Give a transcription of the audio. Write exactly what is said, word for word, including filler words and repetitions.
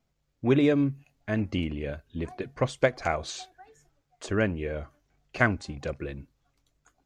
William and Delia lived at Prospect House, Terenure, County Dublin.